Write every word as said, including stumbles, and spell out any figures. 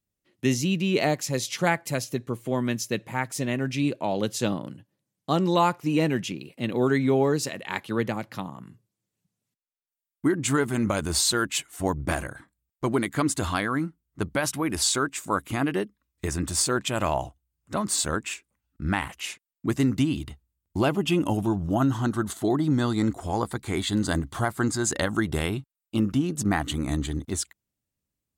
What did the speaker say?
The Z D X has track-tested performance that packs an energy all its own. Unlock the energy and order yours at Acura dot com. We're driven by the search for better. But when it comes to hiring, the best way to search for a candidate isn't to search at all. Don't search. Match with Indeed. Leveraging over one hundred forty million qualifications and preferences every day, Indeed's matching engine is